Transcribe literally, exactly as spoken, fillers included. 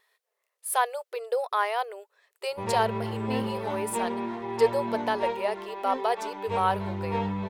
ਸਾਨੂੰ ਪਿੰਡੋਂ ਆਇਆਂ ਨੂੰ ਤਿੰਨ ਚਾਰ ਮਹੀਨੇ ਹੀ ਹੋਏ ਸਨ ਜਦੋਂ ਪਤਾ ਲੱਗਿਆ ਕਿ ਬਾਬਾ ਜੀ ਬਿਮਾਰ ਹੋ ਗਏ।